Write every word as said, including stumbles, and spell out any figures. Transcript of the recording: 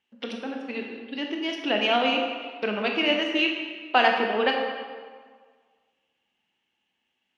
Absolutamente, que yo tú ya tenías planeado ir, pero no me querías decir para que no hubiera